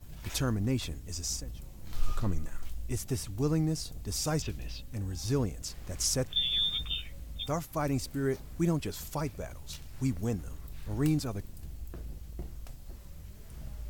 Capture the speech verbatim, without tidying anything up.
Determination is essential for overcoming them. It's this willingness, decisiveness, and resilience that sets... With our fighting spirit, we don't just fight battles, we win them. Marines are the...